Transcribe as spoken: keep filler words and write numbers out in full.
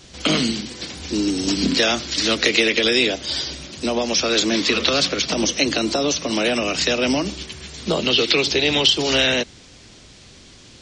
Ya, lo que quiere que le diga. No vamos a desmentir todas, pero estamos encantados con Mariano García Remón. No, nosotros tenemos una...